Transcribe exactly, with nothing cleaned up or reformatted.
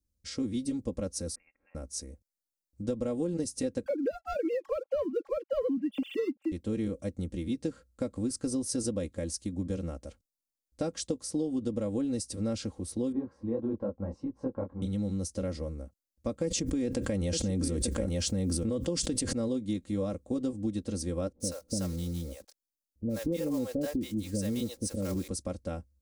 Шу видим по процессу вакцинации. Добровольность — это территорию от непривитых, как высказался забайкальский губернатор. Так что, к слову, добровольность в наших условиях следует относиться как минимум настороженно. Пока чипы — это, конечно, экзотика, конечно, экзотика. Но то, что технология ку ар кодов будет развиваться, сомнений нет. На первом этапе их заменят цифровые паспорта,